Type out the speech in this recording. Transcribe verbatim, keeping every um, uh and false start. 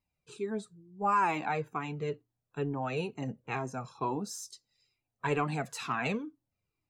Here's why I find it annoying. And as a host, I don't have time